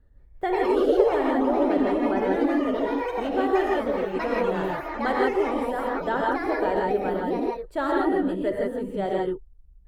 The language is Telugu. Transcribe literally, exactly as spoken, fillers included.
తన జీవితంలో మరియు మరణానంతరం వివాదాస్పద వ్యక్తిగా ఉన్న మదర్ తెరెసా దాతృత్వ కార్యక్రమాలను చాలా మంది ప్రశంసించారు.